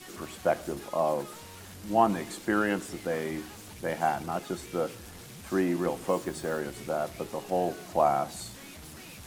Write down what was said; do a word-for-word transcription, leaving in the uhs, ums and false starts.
perspective of, one, the experience that they, they had, not just the three real focus areas of that, but the whole class.